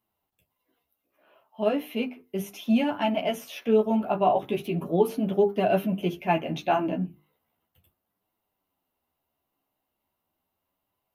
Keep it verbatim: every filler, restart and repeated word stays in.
Häufig ist hier eine Essstörung aber auch durch den großen Druck der Öffentlichkeit entstanden.